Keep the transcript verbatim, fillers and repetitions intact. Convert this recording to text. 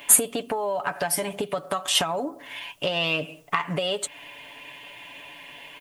así tipo actuaciones tipo talk show. Eh, de hecho,